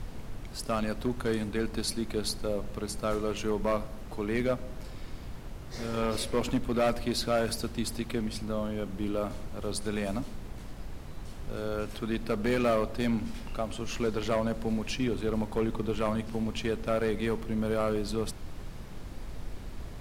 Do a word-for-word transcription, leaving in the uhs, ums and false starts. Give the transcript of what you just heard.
stanja tukaj in del te slike sta predstavila že oba kolega. Splošni podatki izhajajo iz statistike, mislim, da vam je bila razdeljena. Tudi tabela o tem, kam so šle državne pomoči oziroma koliko državnih pomoči je ta regija v primerjavi z